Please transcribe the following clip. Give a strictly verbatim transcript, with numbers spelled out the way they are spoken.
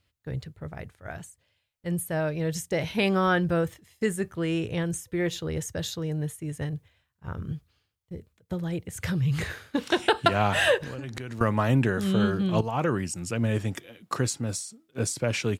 going to provide for us. And so, you know, just to hang on both physically and spiritually, especially in this season, um, the, the light is coming. Yeah, what a good reminder for mm-hmm. a lot of reasons. I mean, I think Christmas especially